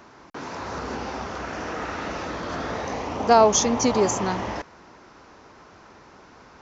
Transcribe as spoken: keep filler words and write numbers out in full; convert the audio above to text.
Да уж интересно